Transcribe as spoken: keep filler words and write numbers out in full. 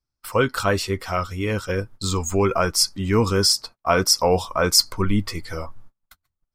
erfolgreiche Karriere sowohl als Jurist als auch als Politiker.